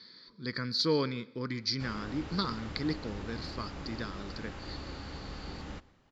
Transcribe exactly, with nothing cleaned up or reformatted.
le canzoni originali, ma anche le cover fatte da altre.